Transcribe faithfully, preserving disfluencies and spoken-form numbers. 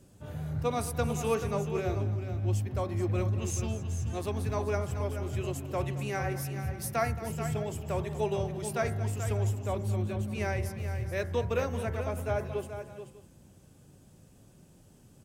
Então nós estamos hoje inaugurando o Hospital de Rio Branco do Sul, nós vamos inaugurar nos próximos dias o Hospital de Pinhais, está em construção o Hospital de Colombo, está em construção o Hospital de São José dos Pinhais, é, dobramos a capacidade do hospital.